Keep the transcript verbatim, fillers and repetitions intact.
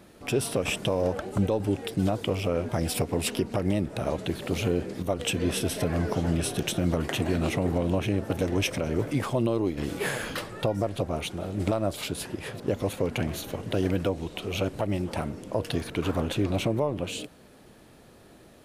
Czystość to dowód na to, że państwo polskie pamięta o tych, którzy walczyli z systemem komunistycznym, walczyli o naszą wolność i niepodległość kraju i honoruje ich. To bardzo ważne dla nas wszystkich, jako społeczeństwo. Dajemy dowód, że pamiętam o tych, którzy walczyli o naszą wolność.